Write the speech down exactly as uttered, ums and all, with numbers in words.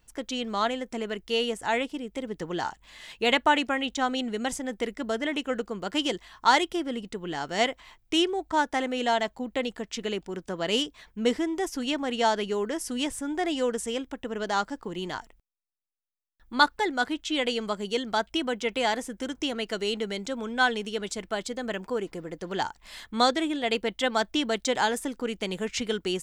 கட்சியின் மாநில தலைவர் கே எஸ் அழகிரி தெரிவித்துள்ளார். எடப்பாடி பழனிசாமியின் விமர்சனத்திற்கு பதிலடி கொடுக்கும் வகையில் அறிக்கை வெளியிட்டுள்ள அவர், திமுக தலைமையிலான கூட்டணி கட்சிகளை பொறுத்தவரை மிகுந்த சுயமரியாதையோடு சுய சிந்தனையோடு செயல்பட்டு வருவதாக கூறினார். மக்கள் மகிழ்ச்சியடையும் வகையில் மத்திய பட்ஜெட்டை அரசு திருத்தி அமைக்க வேண்டும் என்று முன்னாள் நிதியமைச்சர் ப. சிதம்பரம் கோரிக்கை விடுத்துள்ளார். மதுரையில் நடைபெற்ற மத்திய பட்ஜெட் அலசல் குறித்த நிகழ்ச்சியில் பேசிய